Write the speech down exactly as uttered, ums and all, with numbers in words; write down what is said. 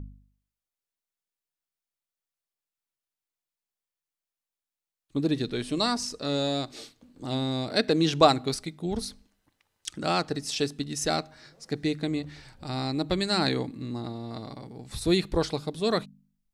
Смотрите, то есть у нас э, э, это межбанковский курс, да, тридцать шесть пятьдесят с копейками. Э, напоминаю, э, в своих прошлых обзорах